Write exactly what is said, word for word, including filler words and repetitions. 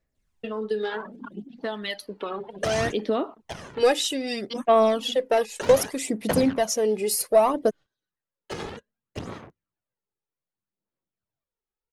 Le lendemain, permettre ou pas. Ouais. Et toi? Moi, je suis, enfin, je sais pas, je pense que je suis plutôt une personne du soir parce